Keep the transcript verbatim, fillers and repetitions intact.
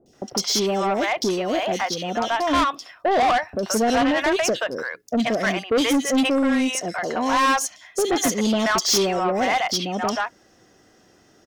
T-U-R-Red-Q-A at gmail dot com or post about it in our Facebook group. And for any business inquiries or collabs, send us an email to T U R Red at gmail dot com.